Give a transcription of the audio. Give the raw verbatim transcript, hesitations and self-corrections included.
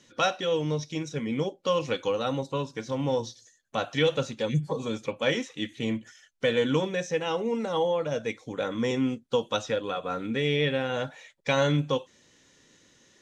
patio unos quince minutos, recordamos todos que somos patriotas y que amamos nuestro país y fin. Pero el lunes era una hora de juramento, pasear la bandera, canto,